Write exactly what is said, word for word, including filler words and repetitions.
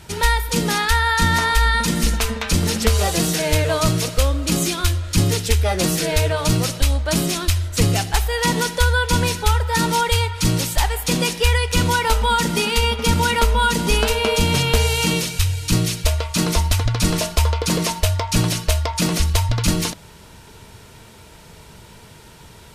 Más ni más. Una chica de cero por convicción, una chica de cero por tu pasión. Soy capaz de darlo todo, no me importa morir. Tú sabes que te quiero y que muero por ti, que muero por ti.